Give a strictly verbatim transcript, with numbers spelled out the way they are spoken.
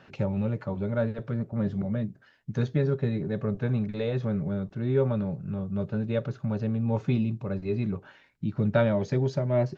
que a uno le causan gracia, pues como en su momento. Entonces pienso que de pronto en inglés o en, o en otro idioma no, no, no tendría pues como ese mismo feeling, por así decirlo. Y contame, ¿a vos te gusta más